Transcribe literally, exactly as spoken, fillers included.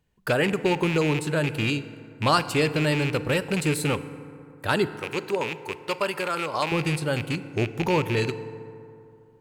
Current పోకుండా ఉంచడానికి మా చేతనైనంత ప్రయత్నం చేస్తున్నాం, కానీ ప్రభుత్వం కొత్త పరికరాలను ఆమోదించడానికి ఒప్పుకోవట్లేదు.